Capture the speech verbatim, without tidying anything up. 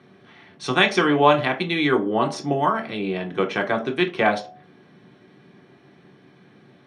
So thanks everyone. Happy New Year once more, and go check out the vidcast.